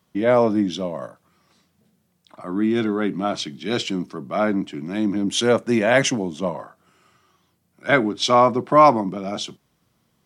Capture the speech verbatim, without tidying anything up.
realities are. I reiterate my suggestion for Biden to name himself the actual czar. That would solve the problem, but I suppose